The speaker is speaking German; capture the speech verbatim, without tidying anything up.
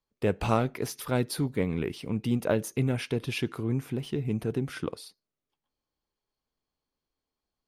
Der Park ist frei zugänglich und dient als innerstädtische Grünfläche hinter dem Schloss.